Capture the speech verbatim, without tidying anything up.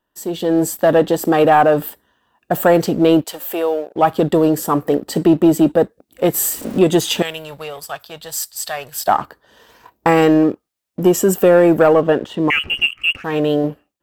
decisions that are just made out of a frantic need to feel like you're doing something, to be busy, but it's you're just churning your wheels, like you're just staying stuck. And this is very relevant to my training